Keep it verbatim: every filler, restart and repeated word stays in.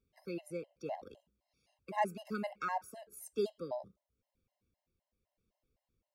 craves it daily. It has become an absolute staple